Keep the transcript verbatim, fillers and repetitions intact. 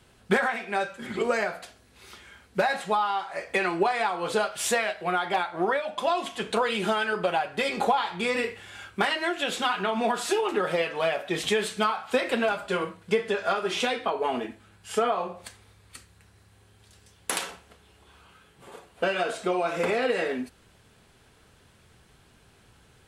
There ain't nothing left. That's why, in a way, I was upset when I got real close to three hundred, but I didn't quite get it. Man, there's just not no more cylinder head left. It's just not thick enough to get the other shape I wanted. So, let us go ahead and